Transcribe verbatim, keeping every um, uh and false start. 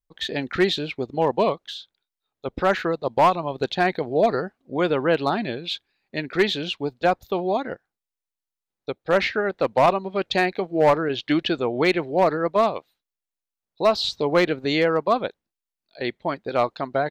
increases with more books, the pressure at the bottom of the tank of water, where the red line is, increases with depth of water. The pressure at the bottom of a tank of water is due to the weight of water above, plus the weight of the air above it, a point that I'll come back